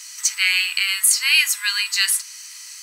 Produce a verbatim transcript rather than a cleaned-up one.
today is today is really just